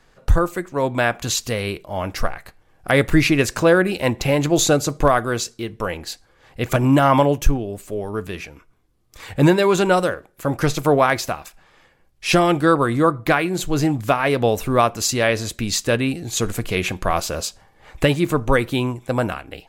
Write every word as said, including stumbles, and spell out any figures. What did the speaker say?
Perfect roadmap to stay on track. I appreciate its clarity and tangible sense of progress it brings. A phenomenal tool for revision. And then there was another from Christopher Wagstaff. Sean Gerber, your guidance was invaluable throughout the C I S S P study and certification process. Thank you for breaking the monotony.